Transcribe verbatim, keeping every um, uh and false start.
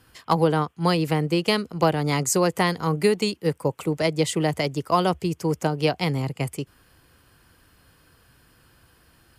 ahol a mai vendégem Baranyák Zoltán, a Gödi Ökoklub Egyesület egyik alapító tagja, energetik.